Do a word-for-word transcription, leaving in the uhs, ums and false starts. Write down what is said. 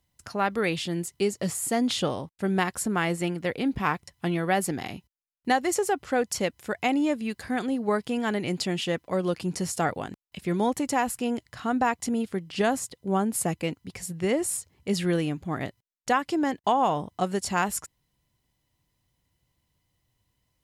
collaborations is essential for maximizing their impact on your resume. Now, this is a pro tip for any of you currently working on an internship or looking to start one. If you're multitasking, come back to me for just one second because this is really important. Document all of the tasks